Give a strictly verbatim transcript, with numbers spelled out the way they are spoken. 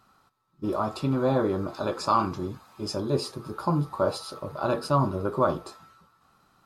The Itinerarium Alexandri is a list of the conquests of Alexander the Great.